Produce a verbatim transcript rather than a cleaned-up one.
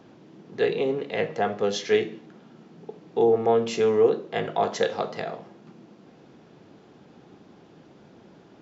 the Inn at Temple Street Woo Mon Chew Road and Orchard Hotel